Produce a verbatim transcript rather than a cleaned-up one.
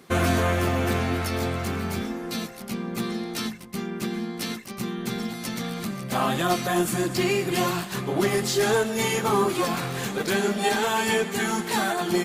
他要半死地表，为着你不要，等下也不看你。